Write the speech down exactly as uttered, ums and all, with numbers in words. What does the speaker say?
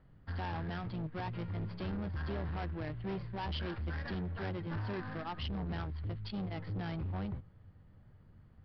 style mounting bracket and stainless steel hardware three slash eight sixteen threaded insert for optional mounts fifteen by nine point